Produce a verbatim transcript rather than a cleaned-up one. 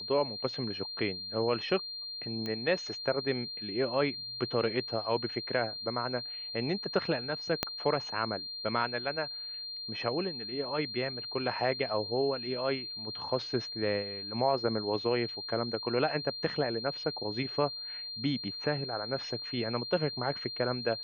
الموضوع منقسم لشقين. هو الشق ان الناس تستخدم الاي اي بطريقتها او بفكرها، بمعنى ان انت تخلق لنفسك فرص عمل. بمعنى ان انا مش هقول ان الاي اي بيعمل كل حاجه او هو الاي اي متخصص ل- لمعظم الوظائف والكلام ده كله. لا، انت بتخلق لنفسك وظيفه بي بتسهل على نفسك فيه. انا متفق معاك في الكلام ده.